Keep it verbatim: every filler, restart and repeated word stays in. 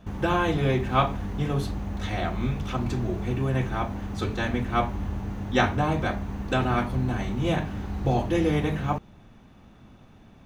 ได้เลยครับนี่เราแถมทำจมูกให้ด้วยนะครับสนใจไหมครับอยากได้แบบดาราคนไหนเนี่ยบอกได้เลยนะครับ